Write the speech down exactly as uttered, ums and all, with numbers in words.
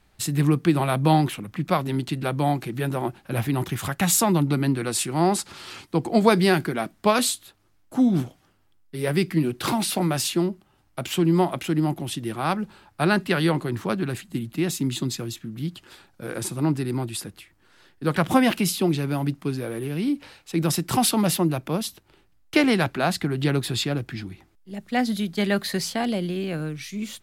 s'est développée dans la banque, sur la plupart des métiers de la banque, et bien dans, elle a fait une entrée fracassante dans le domaine de l'assurance. Donc on voit bien que la Poste couvre, et avec une transformation absolument, absolument considérable, à l'intérieur, encore une fois, de la fidélité à ses missions de service public, euh, un certain nombre d'éléments du statut. Et donc la première question que j'avais envie de poser à Valérie, c'est que dans cette transformation de la Poste, quelle est la place que le dialogue social a pu jouer ? La place du dialogue social, elle est euh, juste